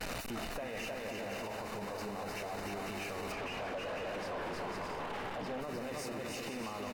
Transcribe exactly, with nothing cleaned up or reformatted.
így teljesen kaphatunk az imádságról is, ahogy csak felvezetett az alapozat. Ez olyan nagyon egyszerű kis témának